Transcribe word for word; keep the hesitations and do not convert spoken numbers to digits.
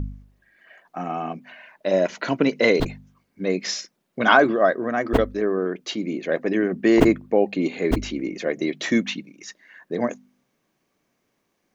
Um, if company A makes, when I grew right, when I grew up, there were T Vs, right? But they were big, bulky, heavy T Vs, right? They were tube T Vs. They weren't